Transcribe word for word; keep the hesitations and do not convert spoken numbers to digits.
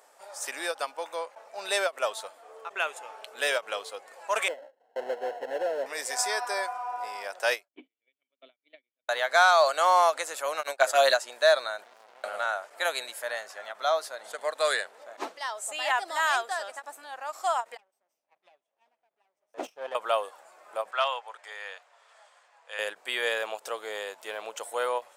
Silbido tampoco. Un leve aplauso. Aplauso. Leve aplauso. ¿Por qué? Por lo que generó en dos mil diecisiete y hasta ahí. ¿Estaría acá o no? ¿Qué sé yo? Uno nunca sabe las internas. No, nada. Creo que indiferencia, ni aplauso ni... Se portó bien. Sí. Aplauso. Sí, para este momento que está pasando el rojo, aplauso. Yo lo aplaudo. Lo aplaudo porque el pibe demostró que tiene mucho juego.